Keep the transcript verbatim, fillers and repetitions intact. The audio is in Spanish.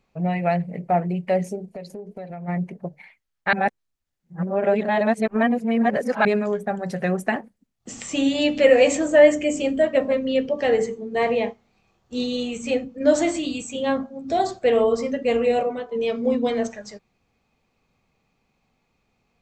No, igual, el Pablito es súper, súper romántico. Además, amor, y las semanas muy malas, también me gusta mucho. ¿Te gusta? Sí, pero eso, ¿sabes qué? Siento que fue mi época de secundaria. Y sien- no sé si sigan juntos, pero siento que Río Roma tenía muy buenas canciones.